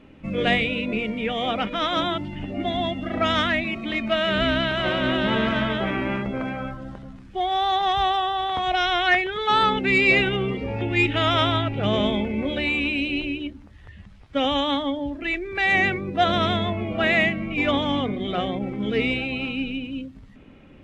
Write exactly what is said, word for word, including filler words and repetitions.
Flame in your heart more brightly burn, for I love you, sweetheart, only. So remember when you're lonely.